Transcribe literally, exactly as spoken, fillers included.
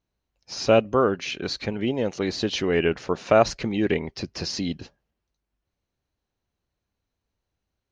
Sadberge is conveniently situated for fast commuting to Teesside.